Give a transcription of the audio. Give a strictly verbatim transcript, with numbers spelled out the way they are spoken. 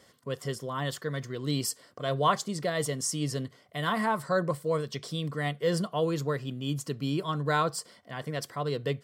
with his line of scrimmage release, but I watched these guys in season, and I have heard before that Jakeem Grant isn't always where he needs to be on routes, and I think that's probably a big